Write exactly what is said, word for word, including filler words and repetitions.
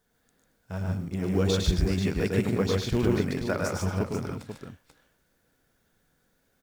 um, you know, worshippers in Egypt, they couldn't worship children images. That was the whole problem.